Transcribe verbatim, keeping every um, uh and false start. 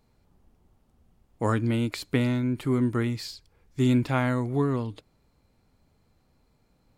Or it may expand to embrace the entire world.